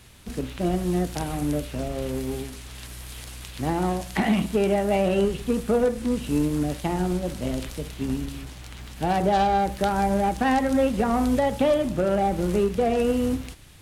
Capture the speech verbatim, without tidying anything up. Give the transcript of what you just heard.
could spin a pound or so. Now, instead of a hasty pudding, she must have the best of tea. A duck or a partridge on the table every day.